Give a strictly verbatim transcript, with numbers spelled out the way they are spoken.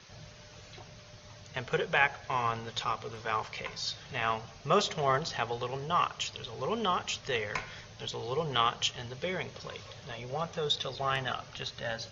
and put it back on the top of the valve case. Now, most horns have a little notch. There's a little notch there. There's a little notch in the bearing plate. Now you want those to line up just as